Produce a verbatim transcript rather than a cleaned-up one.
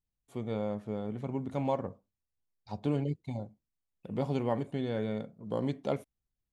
في في ليفربول بكام مره. حط له هناك بياخد أربعمائة مليون، أربعمائة الف